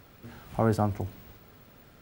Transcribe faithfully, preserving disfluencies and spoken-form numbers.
horizontal.